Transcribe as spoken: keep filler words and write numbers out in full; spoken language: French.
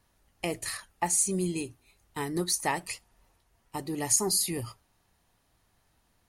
Être assimilé à un obstacle, à de la censure.